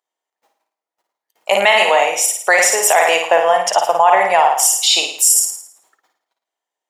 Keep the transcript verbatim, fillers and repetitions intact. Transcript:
In many ways, braces are the equivalent of a modern yacht's sheets.